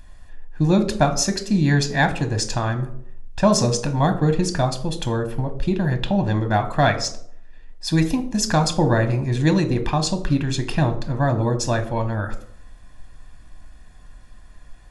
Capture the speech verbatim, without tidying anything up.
who lived about sixty years after this time, tells us that Mark wrote his gospel story from what Peter had told him about Christ. So we think this gospel writing is really the Apostle Peter's account of our Lord's life on earth.